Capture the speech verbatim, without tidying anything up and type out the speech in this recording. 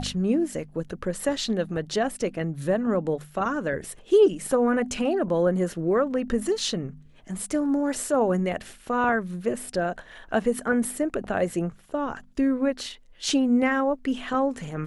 rich music with the procession of majestic and venerable fathers, he so unattainable in his worldly position, and still more so in that far vista of his unsympathizing thought through which she now beheld him